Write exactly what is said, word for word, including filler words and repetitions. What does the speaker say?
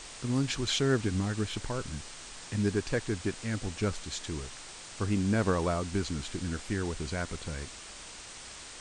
The lunch was served in Margaret's apartment, and the detective did ample justice to it, for he never allowed business to interfere with his appetite.